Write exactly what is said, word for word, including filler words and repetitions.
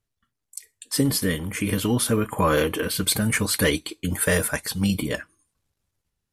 Since then she has also acquired a substantial stake in Fairfax Media.